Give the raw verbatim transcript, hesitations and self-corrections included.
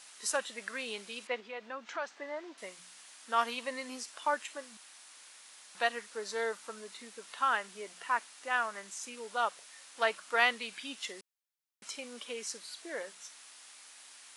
to such a degree, indeed, that he had no trust in anything, not even in his parchment. Better to preserve from the tooth of time, he had packed down and sealed up, like brandy peaches, a tin case of spirits.